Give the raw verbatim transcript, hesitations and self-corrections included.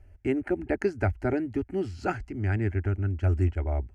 Income tax دفترن دیت نہٕ زانٛہہ تہ میانہ ریٹرنن جلدی جواب۔